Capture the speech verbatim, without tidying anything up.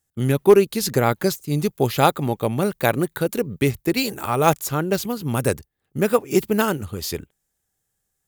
مےٚ کوٚر أکس گراكس تہنٛد پوشاک مکمل کرنہٕ خٲطرٕ بہترین آلات ژھانڈنس منٛز مدد۔ مےٚ گوٚو اطمینان حٲصل۔